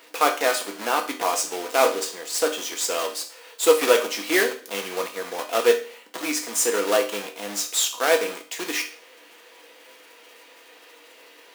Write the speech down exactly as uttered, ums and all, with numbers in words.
Podcast would not be possible without listeners such as yourselves. So if you like what you hear and you want to hear more of it, please consider liking and subscribing to the show.